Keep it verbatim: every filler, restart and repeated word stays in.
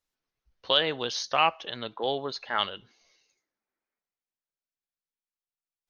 Play was stopped and the goal was counted.